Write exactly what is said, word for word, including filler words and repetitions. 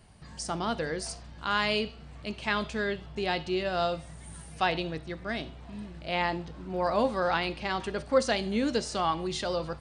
some others, I encountered the idea of fighting with your brain. Mm. And moreover, I encountered, of course I knew the song We Shall Overcome.